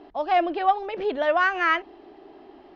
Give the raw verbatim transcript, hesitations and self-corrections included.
โอเคมึงคิดว่ามึงไม่ผิดเลยว่างั้น